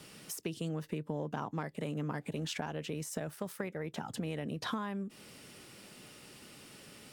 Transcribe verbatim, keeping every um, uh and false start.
speaking with people about marketing and marketing strategies. So feel free to reach out to me at any time.